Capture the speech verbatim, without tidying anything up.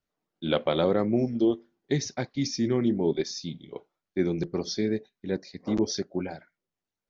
La palabra "mundo" es aquí sinónimo de "siglo", de donde procede el adjetivo secular.